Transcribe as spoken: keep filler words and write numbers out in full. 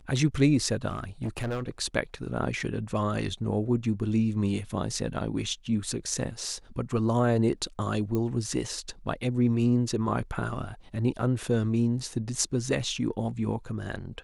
"As you please," said I. "You cannot expect that I should advise, nor would you believe me if I said I wished you success. But rely on it, I will resist, by every means in my power, any unfair means to dispossess you of your command."